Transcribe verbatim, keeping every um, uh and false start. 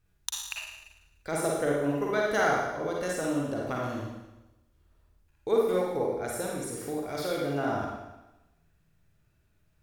Kasaprɛko bɛta a ɔwɔ tɛsa no da kwan ho. Ofi ɔkɔ Asemblesifo asɔredan a